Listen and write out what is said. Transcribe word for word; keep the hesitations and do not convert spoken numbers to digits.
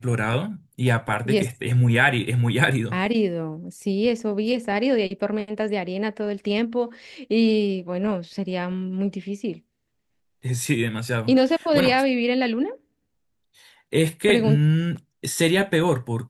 explorado y aparte Y que es es, es muy árido, es muy árido. árido, sí, eso vi, es árido y hay tormentas de arena todo el tiempo y bueno, sería muy difícil. Sí, ¿Y demasiado. no se Bueno, podría vivir en la luna? es que Pregunto. mm, sería peor